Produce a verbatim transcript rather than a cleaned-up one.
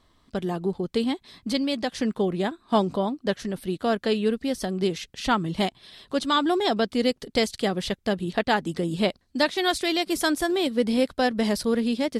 पर लागू होते हैं, जिनमें दक्षिण कोरिया, हांगकांग, दक्षिण अफ्रीका और कई यूरोपीय संघ देश शामिल हैं। कुछ मामलों में अब अतिरिक्त टेस्ट की आवश्यकता भी हटा दी गई है। दक्षिण ऑस्ट्रेलिया की संसद में एक विधेयक पर बहस हो रही है, जिस